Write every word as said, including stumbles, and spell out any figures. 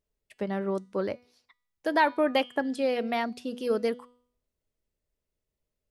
আসবে না রোদ বলে। তো তারপর দেখতাম যে ম্যাম ঠিকই ওদের খু